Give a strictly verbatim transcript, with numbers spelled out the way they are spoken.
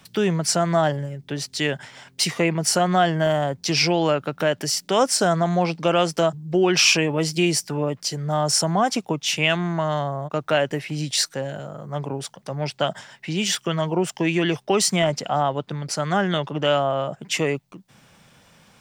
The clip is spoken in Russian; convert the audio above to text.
то эмоциональные. То есть э, психоэмоциональная тяжелая какая-то ситуация, она может гораздо больше воздействовать на соматику, чем э, какая-то физическая нагрузка. Потому что физическую нагрузку ее легко снять, а вот эмоциональную, когда человек